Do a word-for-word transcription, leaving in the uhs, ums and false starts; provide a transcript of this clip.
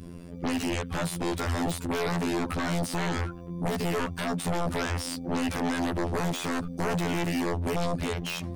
Making it possible to host wherever your clients are. Whether you're out to impress, make a memorable workshop, or deliver your winning pitch,